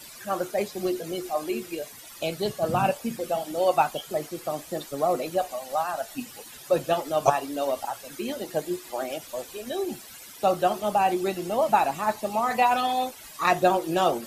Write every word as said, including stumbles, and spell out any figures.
conversation with the Miss Olivia, and just a lot of people don't know about the place. It's on Simpson Road. They help a lot of people, but don't nobody know about the building because it's brand fucking new. So don't nobody really know about it. How Shamar got on, I don't know.